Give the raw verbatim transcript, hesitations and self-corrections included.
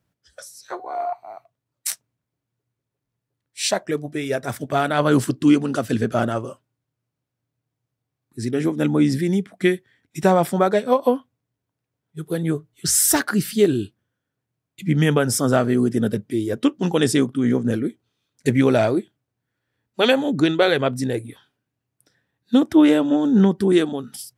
Chaque le pour pays, ta font pas en avant, il faut tout le monde qui fait le fait pas en avant. Président Jovenel Moïse vini pour que l'État va faire bagay. Oh oh. Yo prennent yo, yo sacrifié et puis même sans avoir été dans tête pays. Tout le monde connaissait yo tout Jovenel oui. Et puis là oui. Moi même mon green bagay m'a dit nèg yo. Nous touye moun, nous touye moun.